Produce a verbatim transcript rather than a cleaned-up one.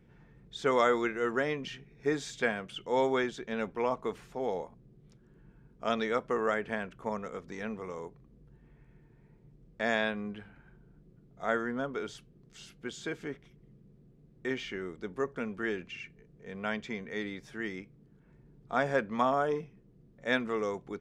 So I would arrange his stamps always in a block of four on the upper right-hand corner of the envelope. And I remember a sp specific issue, the Brooklyn Bridge in nineteen eighty-three. I had my envelope with